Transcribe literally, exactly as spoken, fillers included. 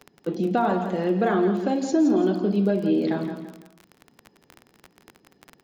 di Walter Braunfels, monaco di Baviera.